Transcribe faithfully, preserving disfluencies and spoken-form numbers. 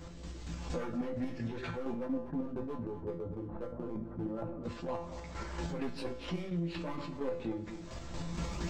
Or maybe you can just hold one or two individuals that have been separated from the rest of the flock. But it's a key responsibility